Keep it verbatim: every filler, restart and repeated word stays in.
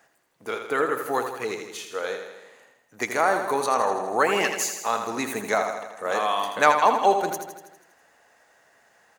the third or fourth page, right? The guy goes on a rant on belief in God, right? Um, now, I'm open to...